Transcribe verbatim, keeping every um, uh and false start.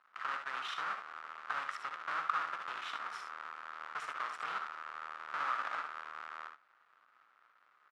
Calibration will expect no complications. Physical state, normal.